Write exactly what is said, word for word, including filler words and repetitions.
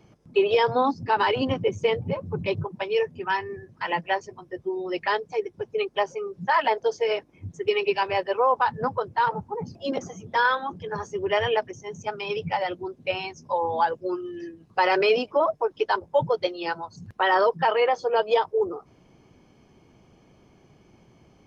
Queríamos camarines decentes, porque hay compañeros que van a la clase, ponte tú, de cancha y después tienen clase en sala, entonces se tienen que cambiar de ropa. No contábamos con eso. Y necesitábamos que nos aseguraran la presencia médica de algún T E N S o algún paramédico, porque tampoco teníamos. Para dos carreras solo había uno.